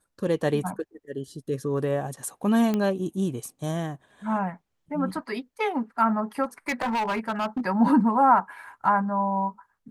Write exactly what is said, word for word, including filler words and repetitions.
取れたりはい。作れたりしてそうで、あ、じゃあそこの辺がいい、いいですね。はい。でもちょっと一点、あの、気をつけた方がいいかなって思うのは、あの、